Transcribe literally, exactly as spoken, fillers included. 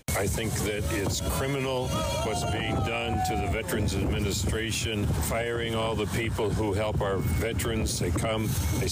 I think that it's criminal what's being done to the Veterans Administration, firing all the people who help our veterans. They come, they